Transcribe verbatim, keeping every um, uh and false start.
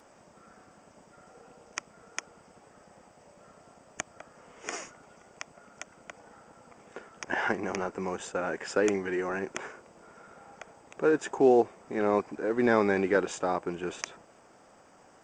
I know, not the most uh, exciting video, right? But it's cool, you know, every now and then you gotta stop and just